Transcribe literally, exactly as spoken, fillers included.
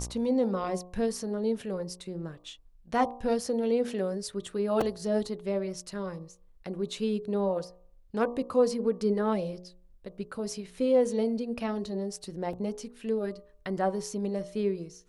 to minimize personal influence too much. That personal influence which we all exert at various times, and which he ignores, not because he would deny it, but because he fears lending countenance to the magnetic fluid and other similar theories.